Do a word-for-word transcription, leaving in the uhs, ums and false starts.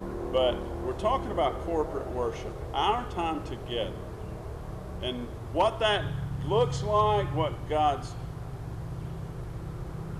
But we're talking about corporate worship, our time together. And what that looks like, what God's